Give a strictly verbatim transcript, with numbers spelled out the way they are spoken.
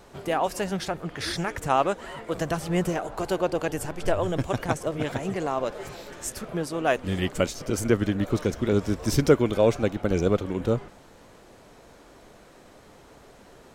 der Aufzeichnung stand und geschnackt habe und dann dachte ich mir hinterher, oh Gott, oh Gott, oh Gott, jetzt habe ich da irgendeinen Podcast irgendwie reingelabert. Es tut mir so leid. Nee, nee, Quatsch, das sind ja mit den Mikros ganz gut. Also das Hintergrundrauschen, da geht man ja selber drin unter.